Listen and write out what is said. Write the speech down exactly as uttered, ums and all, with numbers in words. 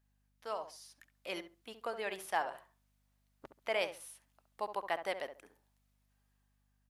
dos. El Pico de Orizaba. tres. Popocatépetl.